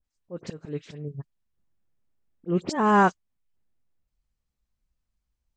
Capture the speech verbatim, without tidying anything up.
โฮเทลแคลิฟอร์เนียรู้จัก